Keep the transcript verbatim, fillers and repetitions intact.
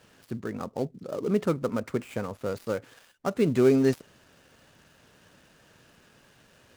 to bring up. I'll, uh, let me talk about my Twitch channel first. So I've been doing this